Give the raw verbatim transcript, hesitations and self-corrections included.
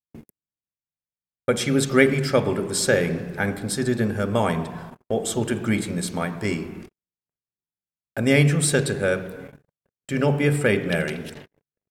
But she was greatly troubled at the saying, and considered in her mind what sort of greeting this might be. And the angel said to her, "Do not be afraid, Mary,